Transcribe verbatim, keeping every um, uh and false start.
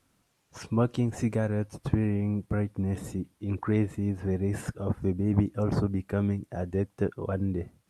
Smoking cigarettes during pregnancy increases the risk of the baby also becoming addicted one day.